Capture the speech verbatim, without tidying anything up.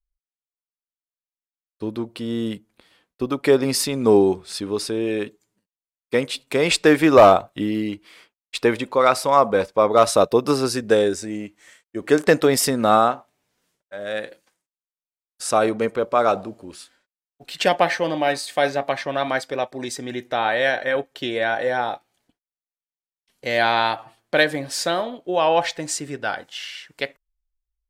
Tudo que, tudo que ele ensinou, se você... Quem, quem esteve lá e esteve de coração aberto para abraçar todas as ideias e, e o que ele tentou ensinar, é, saiu bem preparado do curso. O que te apaixona mais, te faz apaixonar mais pela polícia militar? É, é o quê? É a, é, a, é a prevenção ou a ostensividade? O que é